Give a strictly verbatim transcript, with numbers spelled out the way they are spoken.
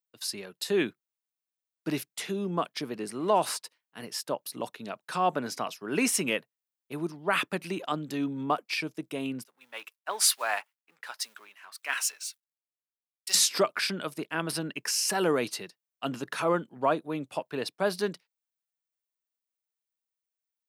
of C O two. But if too much of it is lost and it stops locking up carbon and starts releasing it, it would rapidly undo much of the gains that we make elsewhere in cutting greenhouse gases. Destruction of the Amazon accelerated under the current right-wing populist president